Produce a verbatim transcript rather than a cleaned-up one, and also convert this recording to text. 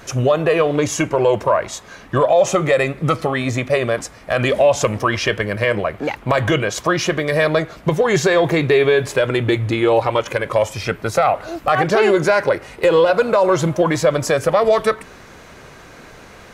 It's one day only, super low price. You're also getting the three easy payments and the awesome free shipping and handling. Yeah. My goodness, free shipping and handling. Before you say, okay, David, Stephanie, big deal. How much can it cost to ship this out? I can tell you exactly. eleven dollars and forty-seven cents. If I walked up